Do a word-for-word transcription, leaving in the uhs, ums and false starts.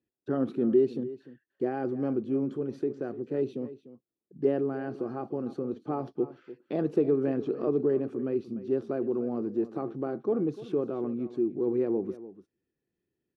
terms, conditions. Guys, remember June twenty-sixth application deadline, so hop on as soon as possible. And to take advantage of other great information, just like what the ones I just talked about, go to Mister Short Dollar on YouTube, where we have over